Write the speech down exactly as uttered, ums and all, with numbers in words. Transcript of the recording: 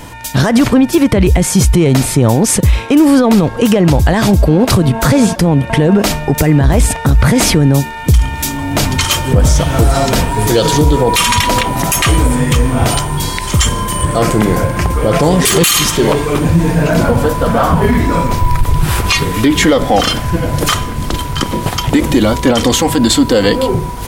Radio Primitive est allé assister à une séance et nous vous emmenons également à la rencontre du président du club au palmarès impressionnant. Ouais, ça. Regarde toujours devant toi. Un peu mieux. Maintenant, assistez-moi. En fait, ta barre. Dès que tu la prends, dès que tu es là, tu as l'intention en fait, de sauter avec.